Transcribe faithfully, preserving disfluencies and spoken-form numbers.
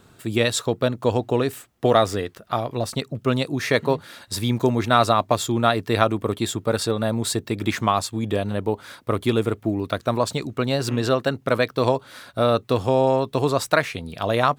je schopen kohokoliv porazit a vlastně úplně už jako s výjimkou možná zápasů na Etihadu proti supersilnému City, když má svůj den, nebo proti Liverpoolu, tak tam vlastně úplně zmizel ten prvek toho, toho, toho zastrašení. Ale já